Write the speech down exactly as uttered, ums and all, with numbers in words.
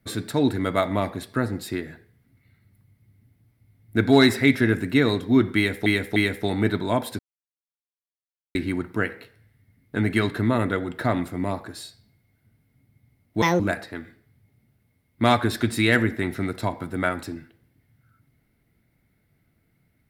had told him about Marcus' presence here. The boy's hatred of the guild would be a, be a, be a formidable obstacle he would break, and the guild commander would come for Marcus. Well, let him. Marcus could see everything from the top of the mountain.